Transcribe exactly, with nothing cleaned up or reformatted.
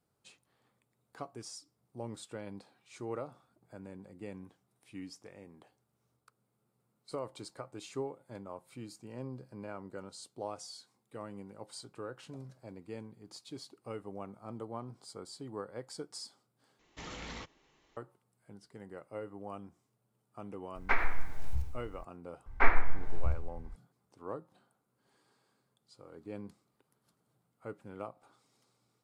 cut this long strand shorter and then again fuse the end. So I've just cut this short and I've fused the end, and now I'm going to splice going in the opposite direction, and again it's just over one under one, so see where it exits, and it's going to go over one, under one, over under, all the way along the rope. So again, open it up,